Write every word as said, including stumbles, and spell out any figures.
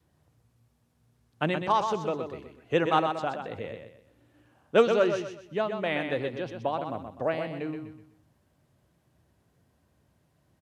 An impossibility hit him right upside the head. There was a young man that had just bought him a brand new